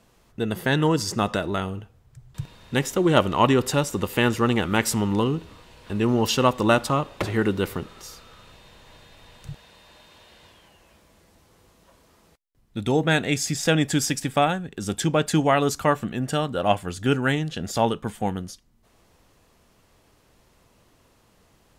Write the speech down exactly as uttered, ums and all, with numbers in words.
then the fan noise is not that loud. Next up, we have an audio test of the fans running at maximum load, and then we'll shut off the laptop to hear the difference. The Dualband A C seventy-two sixty-five is a two by two wireless card from Intel that offers good range and solid performance.